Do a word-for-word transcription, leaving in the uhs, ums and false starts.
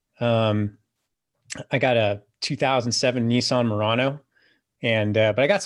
Um, I got a two thousand seven Nissan Murano, and uh, but I got